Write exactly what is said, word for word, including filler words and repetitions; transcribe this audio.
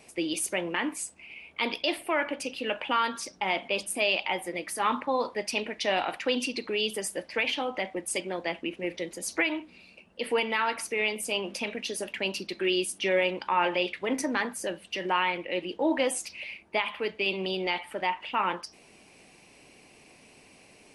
the spring months. And if for a particular plant, uh, let's say as an example, the temperature of twenty degrees is the threshold that would signal that we've moved into spring, if we're now experiencing temperatures of twenty degrees during our late winter months of July and early August, that would then mean that for that plant,